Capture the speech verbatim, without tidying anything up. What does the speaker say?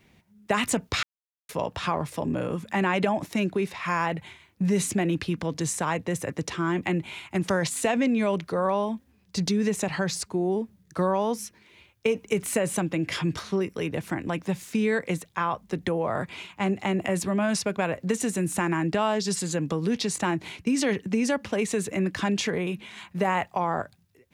That's a powerful, powerful move. And I don't think we've had this many people decide this at the time. And and for a seven-year-old girl to do this at her school, girls, it it says something completely different. Like the fear is out the door. And and as Ramona spoke about it, this is in Sanandaj, this is in Baluchistan. These are these are places in the country that are